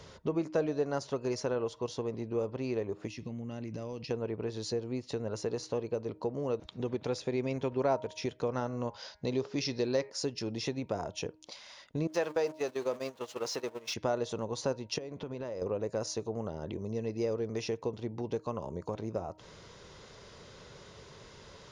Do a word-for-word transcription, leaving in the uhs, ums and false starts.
Dopo il taglio del nastro che risale allo scorso ventidue aprile, gli uffici comunali da oggi hanno ripreso il servizio nella sede storica del comune dopo il trasferimento durato per circa un anno negli uffici dell'ex giudice di pace. Gli interventi di adeguamento sulla sede municipale sono costati centomila euro alle casse comunali, un milione di euro invece è il contributo economico arrivato.